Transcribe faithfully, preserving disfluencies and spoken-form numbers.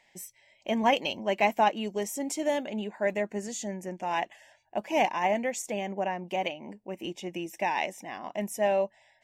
enlightening. Like, I thought you listened to them and you heard their positions and thought, okay, I understand what I'm getting with each of these guys now. And so